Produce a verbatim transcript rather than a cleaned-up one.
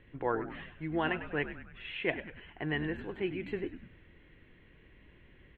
board, you want to click Ship, and then this will take you to the